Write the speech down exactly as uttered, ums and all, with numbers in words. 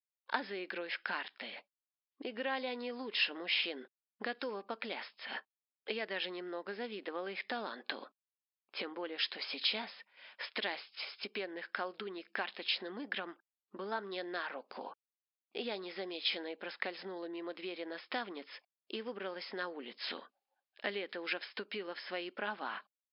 а за игрой в карты. Играли они лучше мужчин, готова поклясться. Я даже немного завидовала их таланту. Тем более, что сейчас страсть степенных колдуней к карточным играм была мне на руку. Я незамеченной проскользнула мимо двери наставниц и выбралась на улицу. Лето уже вступило в свои права.